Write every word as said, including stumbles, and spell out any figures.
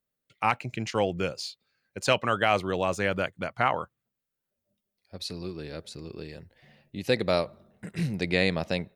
I can control this. It's helping our guys realize they have that, that power. Absolutely. Absolutely. And you think about the game, I think